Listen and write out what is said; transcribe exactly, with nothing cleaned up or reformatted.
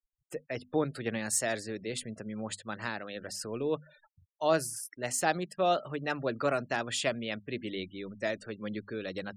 egy pont ugyanolyan szerződés, mint ami most van három évre szóló, az leszámítva, hogy nem volt garantálva semmilyen privilégium, tehát hogy mondjuk ő legyen a